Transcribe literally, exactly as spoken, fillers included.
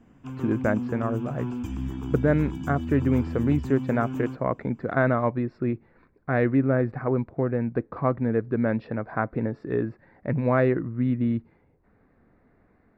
to events in our lives. But then after doing some research and after talking to Anna, obviously, I realized how important the cognitive dimension of happiness is and why it really